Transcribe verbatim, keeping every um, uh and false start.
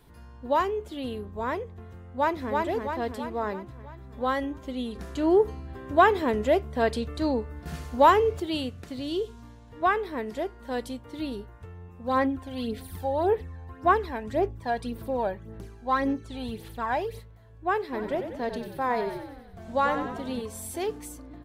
one three one, one hundred thirty-one, one three two, one hundred thirty-two, one three three, one hundred thirty-three, one three four, one hundred thirty-four, one three five, one hundred thirty-five, one three six,